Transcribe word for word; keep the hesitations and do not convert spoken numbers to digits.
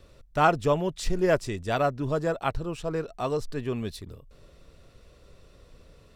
তার যমজ ছেলে আছে যারা দুহাজার আঠারো সালের আগস্টে জন্মেছিল।